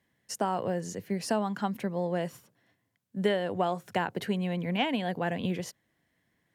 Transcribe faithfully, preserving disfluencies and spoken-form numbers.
thought was, if you're so uncomfortable with the wealth gap between you and your nanny, like, why don't you just